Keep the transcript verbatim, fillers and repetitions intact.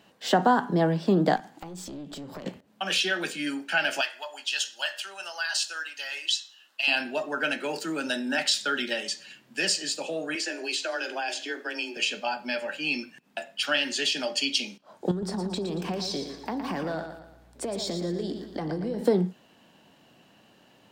Shabbat Merahim 的安息日聚会。I want to share with you kind of like what we just went through in the last thirty days and what we're going to go through in the next thirty days. This is the whole reason we started last year bringing the Shabbat Merahim transitional teaching. 我们从去年开始安排了在神的力两个月份